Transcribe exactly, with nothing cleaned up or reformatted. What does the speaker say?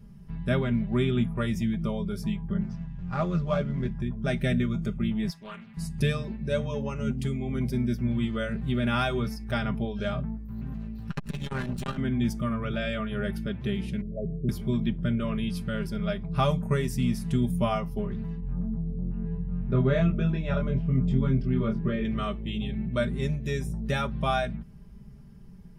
That went really crazy with all the sequence. I was vibing with it like I did with the previous one. Still, there were one or two moments in this movie where even I was kind of pulled out. I think your enjoyment is gonna rely on your expectation. Like, this will depend on each person, like how crazy is too far for you. The world building elements from two and three was great in my opinion, but in this, that part